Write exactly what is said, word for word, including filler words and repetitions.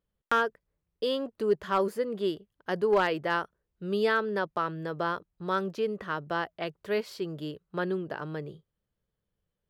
ꯏꯪ ꯇꯨ ꯊꯥꯎꯖꯟꯒꯤ ꯑꯗꯨꯋꯥꯏꯗ ꯃꯤꯌꯥꯝꯅ ꯄꯥꯝꯅꯕ ꯃꯥꯡꯖꯤꯟ ꯊꯥꯕ ꯑꯦꯛꯇ꯭ꯔꯦꯁꯁꯤꯡꯒꯤ ꯃꯅꯨꯡꯗ ꯑꯃꯅꯤ꯫